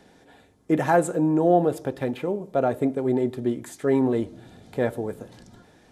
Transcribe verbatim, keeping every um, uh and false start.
It has enormous potential, but I think that we need to be extremely careful with it.